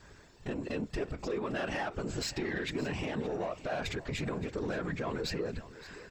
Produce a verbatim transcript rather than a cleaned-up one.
And, and typically when that happens, the steer is going to handle a lot faster because you don't get the leverage on his head.